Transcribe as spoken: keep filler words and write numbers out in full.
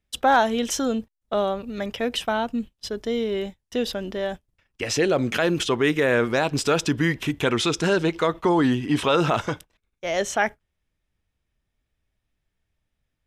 spørger hele tiden, og man kan jo ikke svare dem, så det, det er jo sådan, det er. Ja, selvom Grimstrup ikke er verdens største by, kan du så stadigvæk godt gå i, i fred her? Ja, jeg har sagt